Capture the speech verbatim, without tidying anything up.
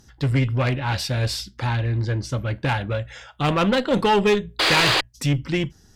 to read write access patterns and stuff like that. But um, I'm not going to go over it that deeply.